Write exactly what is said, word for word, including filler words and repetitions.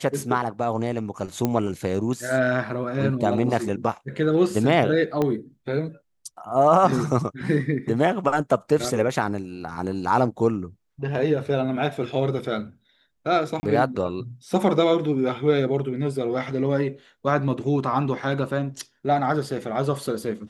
مش هتسمع لك بقى اغنيه لام كلثوم ولا الفيروز يا روقان وانت والله منك العظيم، للبحر. ده كده بص انت دماغ. رايق قوي فاهم. اه. دماغ بقى، انت بتفصل يا باشا عن ال... عن العالم كله. ده حقيقة فعلا، أنا معاك في الحوار ده فعلا. لا يا صاحبي، بجد والله. السفر ده برضه بيبقى هواية برضه بالنسبة لواحد اللي هو إيه، واحد مضغوط عنده حاجة فاهم. لا أنا عايز أسافر، عايز أفصل أسافر.